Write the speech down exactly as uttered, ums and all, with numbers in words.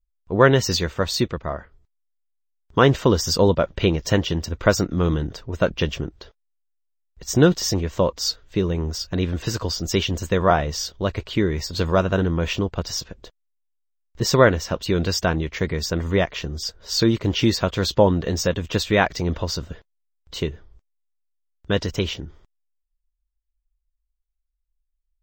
Awareness is your first superpower. Mindfulness is all about paying attention to the present moment without judgment. It's noticing your thoughts, feelings, and even physical sensations as they arise, like a curious observer rather than an emotional participant. This awareness helps you understand your triggers and reactions, so you can choose how to respond instead of just reacting impulsively. two. Meditation.